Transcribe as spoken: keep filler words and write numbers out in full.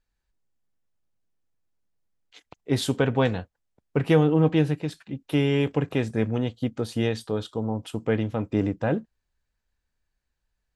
Es súper buena. Porque u- uno piensa que es que porque es de muñequitos y esto es como súper infantil y tal,